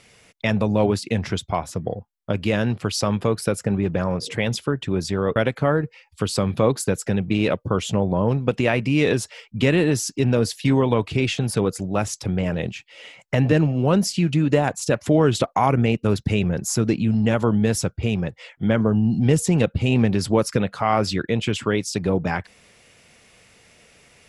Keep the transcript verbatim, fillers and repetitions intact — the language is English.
and the lowest interest possible. Again, for some folks, that's going to be a balance transfer to a zero credit card. For some folks, that's going to be a personal loan. But the idea is get it in those fewer locations so it's less to manage. And then once you do that, step four is to automate those payments so that you never miss a payment. Remember, missing a payment is what's going to cause your interest rates to go back.